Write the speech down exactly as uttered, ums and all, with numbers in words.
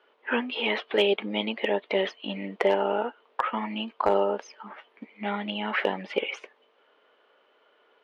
Runge has played many characters in the Chronicles of Narnia film series.